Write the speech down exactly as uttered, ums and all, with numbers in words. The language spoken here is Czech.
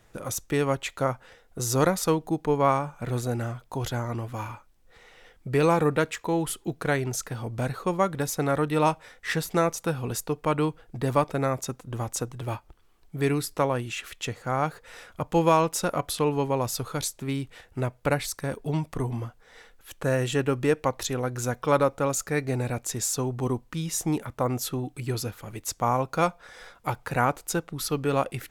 a zpěvačka Zora Soukupová, rozená Kořánová. Byla rodačkou z ukrajinského Berchova, kde se narodila šestnáctého listopadu devatenáct set dvacet dva. Vyrůstala již v Čechách a po válce absolvovala sochařství na pražské Umprum. V téže době patřila k zakladatelské generaci souboru písní a tanců Josefa Vicpálka a krátce působila i v